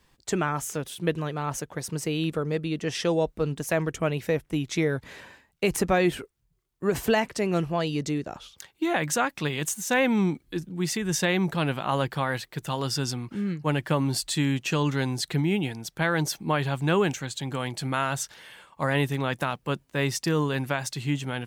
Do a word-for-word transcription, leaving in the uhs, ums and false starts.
to Mass at midnight Mass at Christmas Eve, or maybe you just show up on December twenty-fifth each year. It's about reflecting on why you do that. Yeah, exactly. It's the same, we see the same kind of a la carte Catholicism mm. when it comes to children's communions. Parents might have no interest in going to Mass or anything like that, but they still invest a huge amount